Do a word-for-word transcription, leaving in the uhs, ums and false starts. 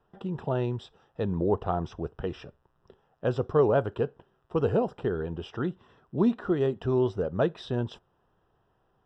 tracking claims, and more times with patient. As a pro advocate for the healthcare industry, we create tools that make sense